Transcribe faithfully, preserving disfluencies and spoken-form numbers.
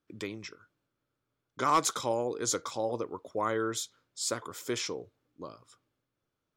danger. God's call is a call that requires sacrificial love.